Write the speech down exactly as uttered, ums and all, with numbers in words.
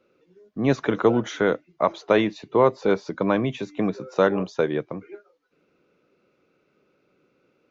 Несколько лучше обстоит ситуация с Экономическим и социальным советом.